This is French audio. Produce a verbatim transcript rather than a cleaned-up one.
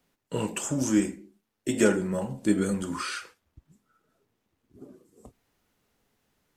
On trouvait également des bains-douches.